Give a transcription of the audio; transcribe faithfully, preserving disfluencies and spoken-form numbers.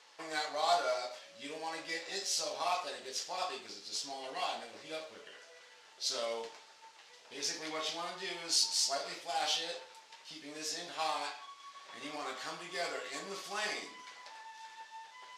That rod up, you don't want to get it so hot that it gets floppy because it's a smaller rod and it will heat up quicker. So basically what you want to do is slightly flash it, keeping this end hot, and you want to come together in the flame